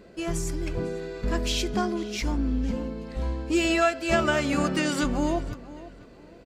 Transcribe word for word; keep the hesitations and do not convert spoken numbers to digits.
Если, как считал ученый, ее делают из букв